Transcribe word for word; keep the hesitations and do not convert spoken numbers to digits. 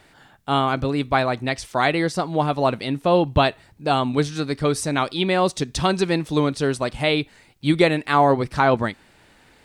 Uh, I believe by like next Friday or something, we'll have a lot of info. But um, Wizards of the Coast sent out emails to tons of influencers like, hey, you get an hour with Kyle Brink.